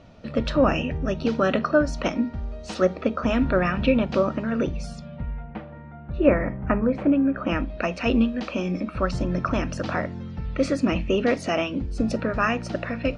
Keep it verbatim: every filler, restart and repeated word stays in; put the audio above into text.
with the toy like you would a clothespin. Slip the clamp around your nipple and release. Here, I'm loosening the clamp by tightening the pin and forcing the clamps apart. This is my favorite setting since it provides the perfect